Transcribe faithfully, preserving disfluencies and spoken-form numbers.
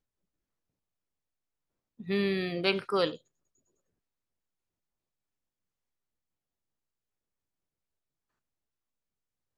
हम्म, बिल्कुल।